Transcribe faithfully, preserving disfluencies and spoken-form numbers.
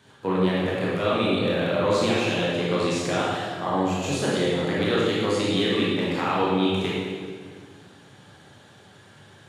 Boli nejaké také veľmi rozjašené tie koziská a on, čo sa deje? No tak videl, že tie kozy jedli ten kávovník,